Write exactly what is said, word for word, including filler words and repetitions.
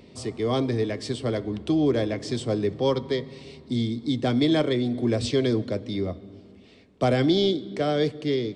que van desde el acceso a la cultura, el acceso al deporte y, y también la revinculación educativa. Para mí, cada vez que